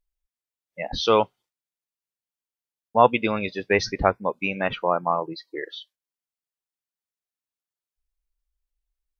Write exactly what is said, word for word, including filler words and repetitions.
Yeah, so what I'll be doing is just basically talking about beam mesh while I model these gears.